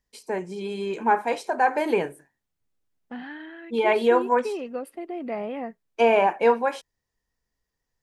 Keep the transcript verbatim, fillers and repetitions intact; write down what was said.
Festa de uma festa da beleza. Ah, E que aí eu vou, chique! Gostei da ideia. é, eu vou